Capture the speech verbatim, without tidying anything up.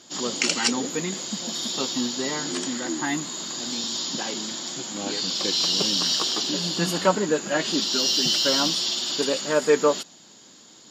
was the grand opening. So since there, since that time, I've been guiding. This is a company that actually built these fans. Did they, have they built?